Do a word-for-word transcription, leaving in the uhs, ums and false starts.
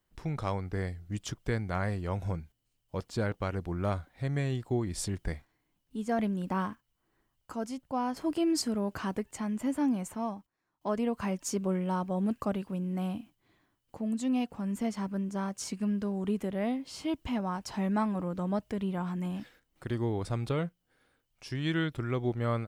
풍 가운데 위축된 나의 영혼, 어찌할 바를 몰라 헤매이고 있을 때. 이 절입니다. 거짓과 속임수로 가득 찬 세상에서 어디로 갈지 몰라 머뭇거리고 있네. 공중의 권세 잡은 자 지금도 우리들을 실패와 절망으로 넘어뜨리려 하네. 그리고 삼 절. 주위를 둘러보면